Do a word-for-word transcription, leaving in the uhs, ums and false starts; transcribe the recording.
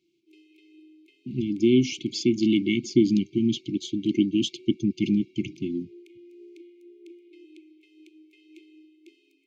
Надеюсь, что все делегации знакомы с процедурой доступа к интернет-порталу.